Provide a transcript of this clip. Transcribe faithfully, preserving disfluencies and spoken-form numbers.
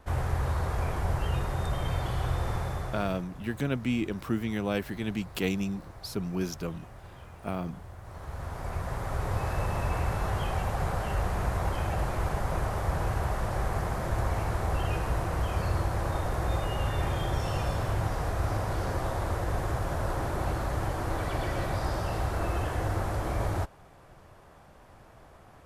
Um, you're going to be improving your life. You're going to be gaining some wisdom. Um,